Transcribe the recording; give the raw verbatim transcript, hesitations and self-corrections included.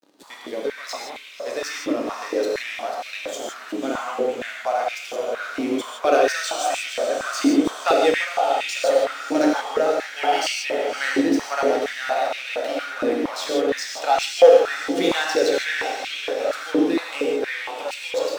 Es decir, para materias para activos, para sustitución de pasivos, también para movilización, para comprar móviles, para maquinaria, adecuaciones, transporte, financiación de transporte, entre otras cosas.